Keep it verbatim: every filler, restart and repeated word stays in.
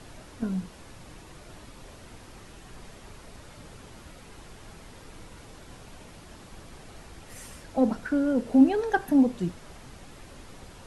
嗯어, 막 그 공연 같은 것도